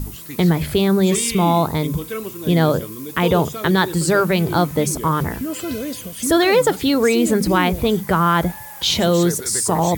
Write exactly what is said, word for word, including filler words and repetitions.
and my family is small, and, you know, I don't, I'm not deserving of this honor. So there is a few reasons why I think God chose Saul